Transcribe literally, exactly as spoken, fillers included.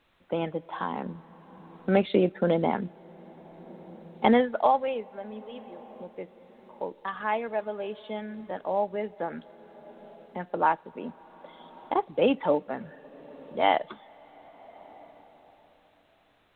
Standard Time. Make sure you're tuning in. And as always, let me leave you with this quote: a higher revelation than all wisdom and philosophy. That's Beethoven. Yes.